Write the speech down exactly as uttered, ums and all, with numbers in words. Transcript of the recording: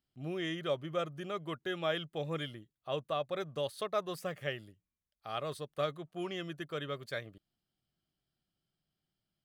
ମୁଁ ଏଇ ରବିବାର ଦିନ ଗୋଟେ ମାଇଲ ପହଁରିଲି ଆଉ ତା'ପରେ ଦଶଟା ଦୋସା ଖାଇଲି । ଆର ସପ୍ତାହକୁ ପୁଣି ଏମିତି କରିବାକୁ ଚାହିଁବି ।